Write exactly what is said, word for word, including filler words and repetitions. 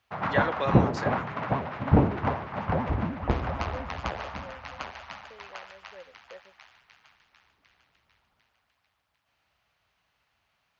ya lo podamos hacer.